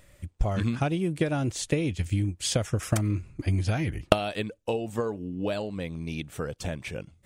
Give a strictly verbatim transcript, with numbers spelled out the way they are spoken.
part. Mm-hmm. How do you get on stage if you suffer from anxiety? Uh, an overwhelming need for attention.